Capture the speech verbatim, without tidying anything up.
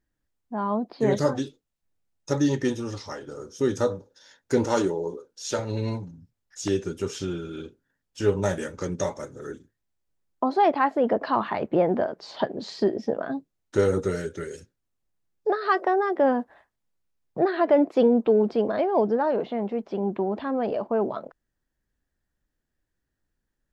了解。因为它另它另一边就是海的，所以它跟它有相接的，就是只有奈良跟大阪而已。哦，所以它是一个靠海边的城市，是吗？对对对。那它跟那个，那它跟京都近吗？因为我知道有些人去京都，他们也会往